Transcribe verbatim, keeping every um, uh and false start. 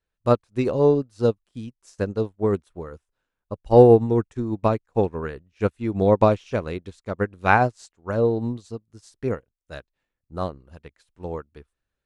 but the odes of Keats and of Wordsworth, a poem or two by Coleridge, a few more by Shelley, discovered vast realms of the spirit that none had explored before.